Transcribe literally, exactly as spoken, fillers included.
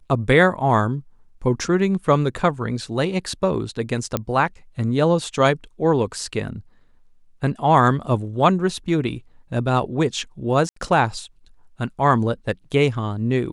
A bare arm, protruding from the coverings, lay exposed against a black and yellow-striped Orluk skin, an arm of wondrous beauty, about which was clasped an armlet that Gahan knew.